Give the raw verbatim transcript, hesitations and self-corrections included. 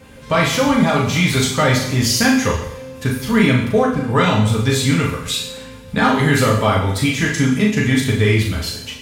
by showing how Jesus Christ is central to three important realms of this universe. Now here's our Bible teacher to introduce today's message.